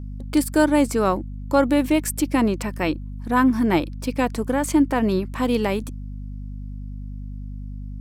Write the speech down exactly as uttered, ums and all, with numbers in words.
छट्टिसगड़ रायजोआव कर्वेभेक्स टिकानि थाखाय रां होनाय टिका थुग्रा सेन्टारनि फारिलाइ दिन्थि।